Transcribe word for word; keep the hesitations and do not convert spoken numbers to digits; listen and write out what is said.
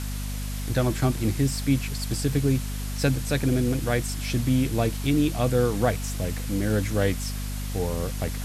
Donald Trump, in his speech specifically, said that Second Amendment rights should be like any other rights, like marriage rights or like